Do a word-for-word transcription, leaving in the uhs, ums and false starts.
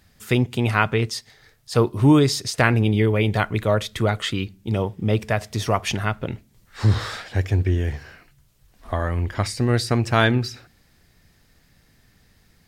thinking habits. So who is standing in your way in that regard to actually, you know, make that disruption happen? That can be our own customers sometimes.